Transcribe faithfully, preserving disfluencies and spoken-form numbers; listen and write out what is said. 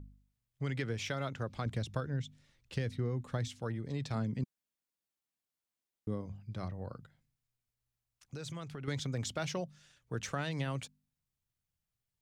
I want to give a shout out to our podcast partners, K F U O, Christ for You Anytime, K F U O dot org. This month we're doing something special. We're trying out